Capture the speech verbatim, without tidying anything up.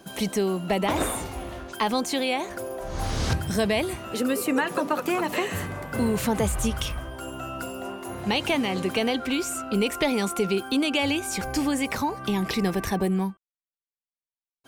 Plutôt badass? Aventurière? Rebelle? Je me suis mal comportée à la fête? Ou fantastique? MyCanal de Canal plus, une expérience T V inégalée sur tous vos écrans et inclus dans votre abonnement.